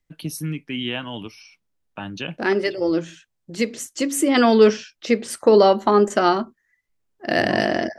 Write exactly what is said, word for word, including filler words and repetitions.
kesinlikle yiyen olur bence. Bence de olur. Cips, cips yiyen olur. Cips, kola, Fanta. Ee,